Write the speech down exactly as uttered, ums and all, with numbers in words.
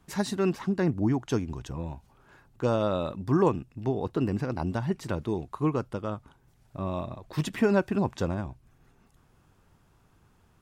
사실은 상당히 모욕적인 거죠. 그러니까 물론 뭐 어떤 냄새가 난다 할지라도 그걸 갖다가 어, 굳이 표현할 필요는 없잖아요.